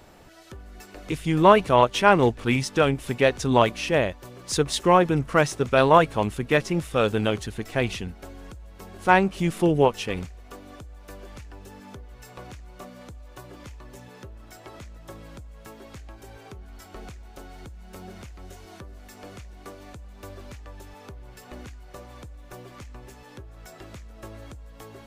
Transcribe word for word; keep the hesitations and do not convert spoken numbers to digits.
If you like our channel, please don't forget to like, share, subscribe and press the bell icon for getting further notification. Thank you for watching.